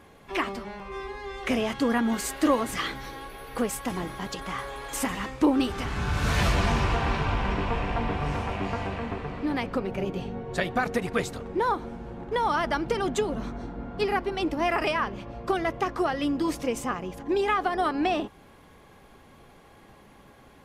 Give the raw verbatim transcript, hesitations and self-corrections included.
Cato, creatura mostruosa, questa malvagità sarà punita. Non è come credi. Sei parte di questo? No, no Adam, te lo giuro. Il rapimento era reale. Con l'attacco alle industrie Sarif, miravano a me.